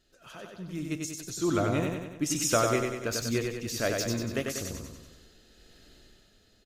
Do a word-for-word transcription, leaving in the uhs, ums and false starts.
Halten wir jetzt so lange, bis ich sage, dass wir die Seiten wechseln.